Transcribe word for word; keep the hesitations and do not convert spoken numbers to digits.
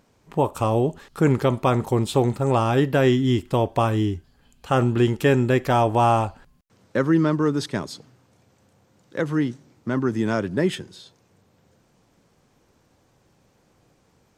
พวกเขาขึ้นกำปั้นขนส่งทั้งหลายได้อีกต่อไปท่านบลิงเกนได้กล่าวว่า Every member of this council, every member of the United Nations